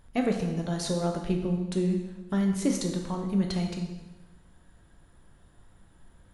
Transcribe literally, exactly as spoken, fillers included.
Everything that I saw other people do, I insisted upon imitating.